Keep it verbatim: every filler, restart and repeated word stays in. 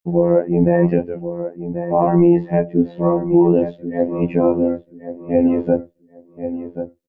were imagined. Armies had to throw bullets at each other, and if